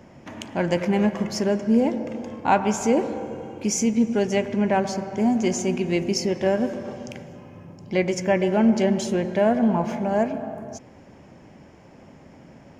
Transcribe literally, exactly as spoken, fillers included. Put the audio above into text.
और देखने में खूबसूरत भी है। आप इसे किसी भी प्रोजेक्ट में डाल सकते हैं, जैसे कि baby sweater, ladies cardigan, gents sweater, muffler.